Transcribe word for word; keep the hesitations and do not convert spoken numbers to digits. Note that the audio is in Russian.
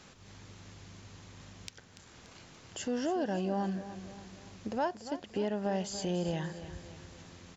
чужой район двадцать первая серия